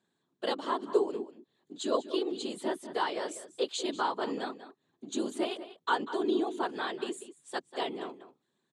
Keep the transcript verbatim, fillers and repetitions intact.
प्रभाग दोन, Joachim Jesus Dias एकशे बावन्न, जुझे आंतोनियो फर्नांडिस सत्त्याण्णव.